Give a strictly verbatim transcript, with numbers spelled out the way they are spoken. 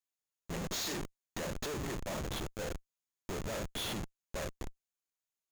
是讲这句话的时候，我要去到